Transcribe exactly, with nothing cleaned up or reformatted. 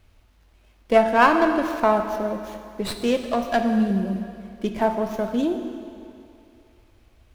Der Rahmen des Fahrzeugs besteht aus Aluminium, die Karosserie